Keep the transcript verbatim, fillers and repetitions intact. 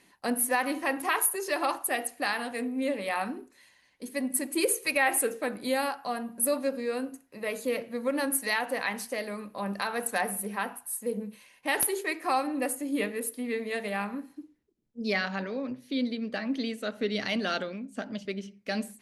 Und zwar die fantastische Hochzeitsplanerin Miriam. Ich bin zutiefst begeistert von ihr und so berührend, welche bewundernswerte Einstellung und Arbeitsweise sie hat. Deswegen herzlich willkommen, dass du hier bist, liebe Miriam. Ja, hallo und vielen lieben Dank, Lisa, für die Einladung. Es hat mich wirklich ganz